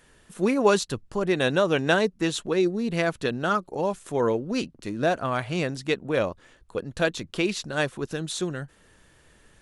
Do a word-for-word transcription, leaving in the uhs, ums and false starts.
If we was to put in another night this way, we'd have to knock off for a week to let our hands get well. Couldn't touch a case knife with them sooner.